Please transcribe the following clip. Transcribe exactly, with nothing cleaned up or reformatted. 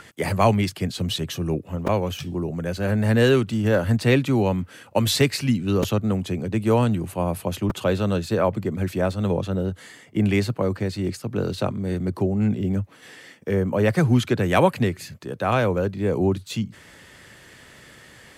Ja, han var jo mest kendt som seksolog. Han var jo også psykolog, men altså, han, han havde jo de her... Han talte jo om, om sexlivet og sådan nogle ting, og det gjorde han jo fra, fra slut tresserne, og især op igennem halvfjerdserne, hvor han havde en læserbrevkasse i Ekstrabladet sammen med, med konen Inger. Øhm, og jeg kan huske, da jeg var knægt, der, der har jeg jo været de der otte ti